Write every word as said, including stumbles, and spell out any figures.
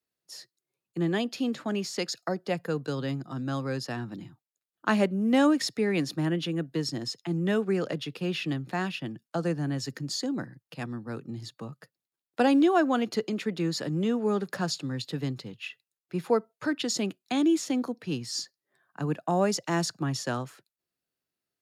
in a nineteen twenty-six Art Deco building on Melrose Avenue. I had no experience managing a business and no real education in fashion other than as a consumer, Cameron wrote in his book. But I knew I wanted to introduce a new world of customers to vintage. Before purchasing any single piece, I would always ask myself,